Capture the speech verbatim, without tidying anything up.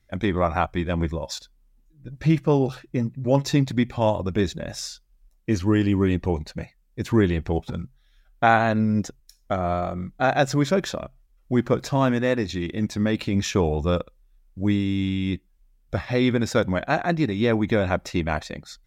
and people are unhappy, then we've lost. People in wanting to be part of the business is really, really important to me. It's really important. And um, and so we focus on it. We put time and energy into making sure that we behave in a certain way. And, and you know, yeah, we go and have team outings.